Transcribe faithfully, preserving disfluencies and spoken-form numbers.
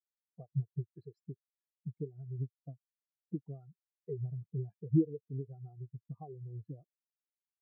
tyyppisesti, niin kyllähän niin kukaan ei varmasti lähteä hirveästi lisäämään niin hallinnollisia